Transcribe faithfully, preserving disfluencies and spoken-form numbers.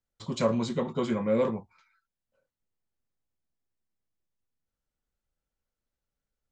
escuchar música porque si no me duermo.